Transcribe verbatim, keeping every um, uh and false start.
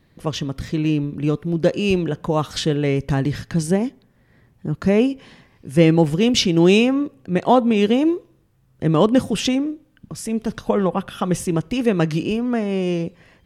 כבר שמתחילים להיות מודעים לכוח של תהליך כזה, אוקיי? והם עוברים שינויים מאוד מהירים, הם מאוד נחושים, עושים את הכל נורא ככה משימתי, והם מגיעים